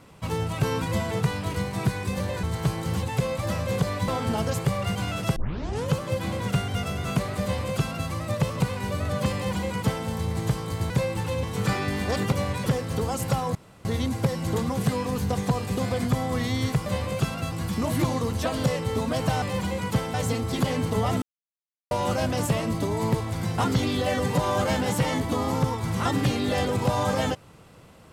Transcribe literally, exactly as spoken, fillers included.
Gialletto metà hai sentimento a cuore me sento a mille cuore me sento a mille cuore me